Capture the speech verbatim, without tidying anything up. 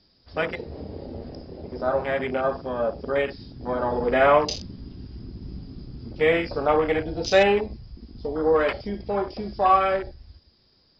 Like it, because I don't have enough uh, threads going all the way down. Okay, so now we're going to do the same. So we were at two point two five.